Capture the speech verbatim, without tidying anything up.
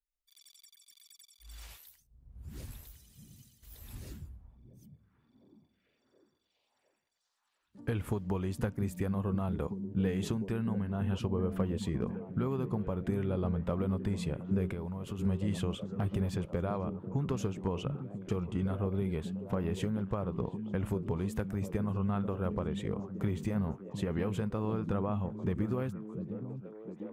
El futbolista Cristiano Ronaldo le hizo un tierno homenaje a su bebé fallecido, luego de compartir la lamentable noticia de que uno de sus mellizos, a quienes esperaba junto a su esposa, Georgina Rodríguez, falleció en el parto. El futbolista Cristiano Ronaldo reapareció. Cristiano se había ausentado del trabajo debido a esto.